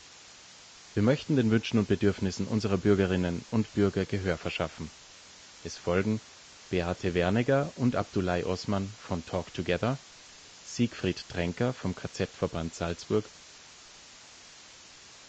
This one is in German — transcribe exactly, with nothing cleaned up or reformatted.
Wir möchten den Wünschen und Bedürfnissen unserer Bürgerinnen und Bürger Gehör verschaffen. Es folgen Beate Werniger und Abdullah Osman von Talk Together, Siegfried Tränker vom K Z-Verband Salzburg,